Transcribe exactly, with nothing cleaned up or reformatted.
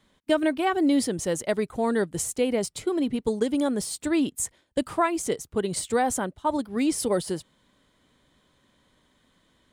Governor Gavin Newsom says every corner of the state has too many people living on the streets. The crisis putting stress on public resources.